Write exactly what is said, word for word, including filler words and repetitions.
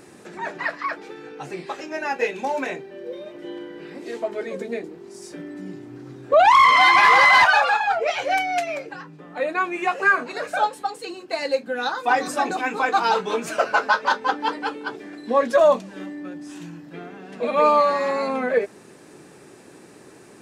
Ah, sige, pakinggan natin. Moment. Yung paborito niya. Ayun na, umiyak na. Ilang songs pang singing Telegram? Five songs and five albums. Morjo! Oh!